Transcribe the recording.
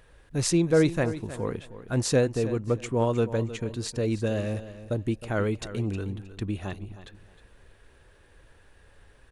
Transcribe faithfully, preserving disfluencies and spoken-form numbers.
They seemed very thankful for it, and said they would much rather venture to stay there than be carried to England to be hanged.